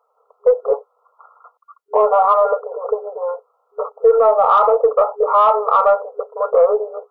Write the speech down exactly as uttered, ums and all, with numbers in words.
Richtig. Und da haben wir mit diesen riesigen Systemen gearbeitet, was wir haben, aber dieses Modell, dieses